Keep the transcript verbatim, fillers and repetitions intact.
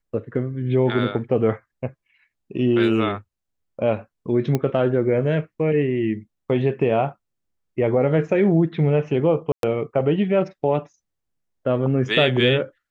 Só fica jogo no É, computador. pois E, é. é, o último que eu tava jogando é, foi, foi G T A. E agora vai sair o último, né? Você chegou? Pô, eu acabei de ver as fotos. Tava no Vi, vi. Instagram.